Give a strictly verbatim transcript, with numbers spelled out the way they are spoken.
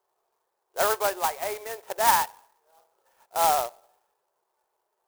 Everybody like amen to that. Uh,